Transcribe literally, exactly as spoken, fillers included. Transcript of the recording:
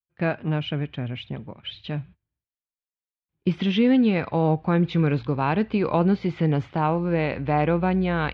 naša večerašnja gošća. Istraživanje o kojem ćemo razgovarati odnosi se na stavove, verovanja